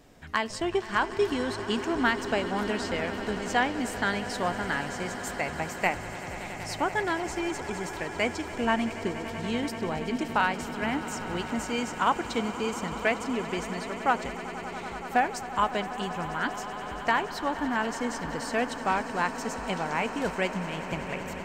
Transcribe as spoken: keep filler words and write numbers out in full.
I'll show you how to use IntroMax by Wondershare to design a stunning SWOT analysis step by step. SWOT analysis is a strategic planning tool used to identify strengths, weaknesses, opportunities, and threats in your business or project. First, open IntroMax, type SWOT analysis in the search bar to access a variety of ready-made templates.